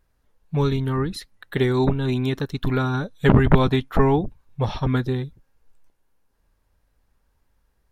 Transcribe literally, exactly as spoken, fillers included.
Molinoris creó una viñeta titulada "Everybody Throw Mohamed A".